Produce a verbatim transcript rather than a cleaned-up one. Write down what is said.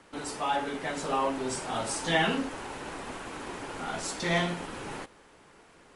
This five will cancel out this uh, ten. Uh, ten.